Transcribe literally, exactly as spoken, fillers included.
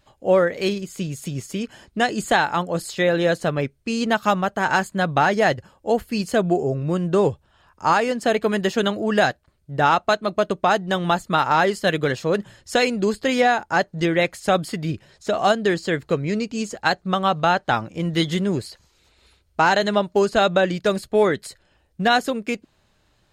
or A C C C na isa ang Australia sa may pinakamataas na bayad o fee sa buong mundo. Ayon sa rekomendasyon ng ulat, dapat magpatupad ng mas maayos na regulasyon sa industriya at direct subsidy sa underserved communities at mga batang indigenous. Para naman po sa balitang sports, nasungkit